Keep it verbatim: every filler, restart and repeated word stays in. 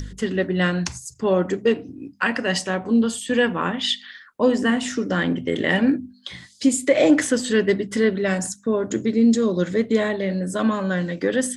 bitirilebilen sporcu. Ve arkadaşlar bunda süre var. O yüzden şuradan gidelim. Pistte en kısa sürede bitirebilen sporcu birinci olur ve diğerlerini zamanlarına göre